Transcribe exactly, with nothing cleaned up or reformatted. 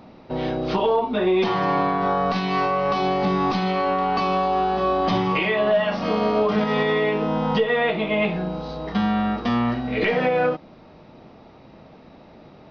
for me. Yeah, that's the way to dance. Yeah.